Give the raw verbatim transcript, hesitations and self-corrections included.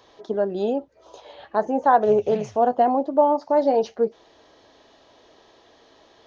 aquilo ali. Assim, sabe, eles foram até muito bons com a gente, porque